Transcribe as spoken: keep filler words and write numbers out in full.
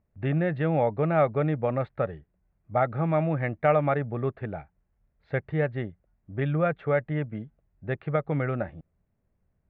ଦିନେ ଯେଉଁ ଅଗନା ଅଗନି ବନସ୍ତରେ ବାଘମାମୁଁ ହେଣ୍ଟାଳ ମାରି ବୁଲୁଥିଲା, ସେଠି ଆଜି ବିଲୁଆ ଛୁଆଟିଏ ବି ଦେଖିବାକୁ ମିଳୁନାହିଁ ।